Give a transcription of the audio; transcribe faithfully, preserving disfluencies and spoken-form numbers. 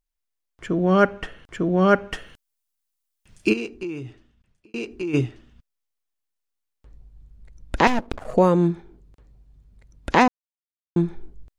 to what, to what, ee, ee, bab, wham, bab.